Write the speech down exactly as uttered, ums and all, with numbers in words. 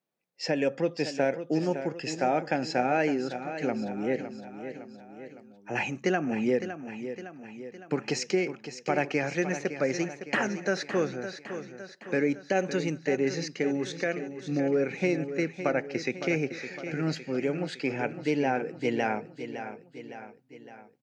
Salió a protestar, uno porque estaba cansada y dos porque la movieron. A la gente la movieron. Porque es que para quejarse en este país hay tantas cosas, pero hay tantos intereses que buscan mover gente para que se queje. Pero nos podríamos quejar de la, de la, de la, de la, de la